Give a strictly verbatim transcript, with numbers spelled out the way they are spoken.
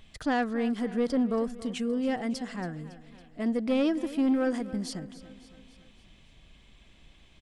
Clavering had written both to Julia and to Harry, and the day of the funeral had been set.